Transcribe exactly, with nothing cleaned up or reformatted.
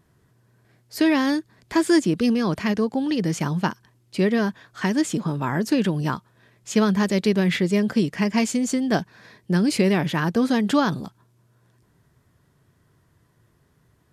虽然他自己并没有太多功利的想法，觉着孩子喜欢玩最重要，希望他在这段时间可以开开心心的，能学点啥都算赚了。